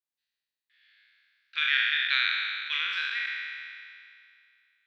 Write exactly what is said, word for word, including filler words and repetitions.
thời điểm hiện tại, phần lớn diện tích